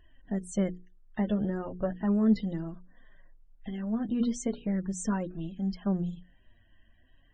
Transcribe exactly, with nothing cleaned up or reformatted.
That's it. I don't know, but I want to know. And I want you to sit here beside me and tell me.